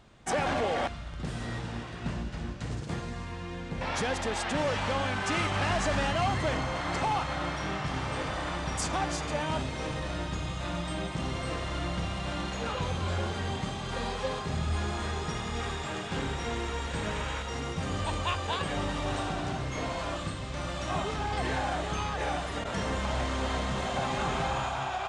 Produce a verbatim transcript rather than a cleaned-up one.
Temple. Chester Stewart going deep, has a man open, caught, touchdown.